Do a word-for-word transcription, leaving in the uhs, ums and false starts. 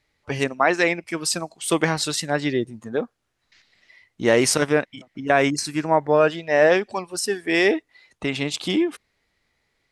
perdendo mais ainda porque você não soube raciocinar direito, entendeu? E aí, só vira- e, e aí isso vira uma bola de neve quando você vê, tem gente que